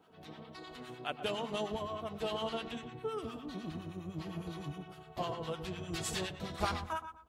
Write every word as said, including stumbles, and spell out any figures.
I don't know what I'm gonna do. All I do is sit and cry.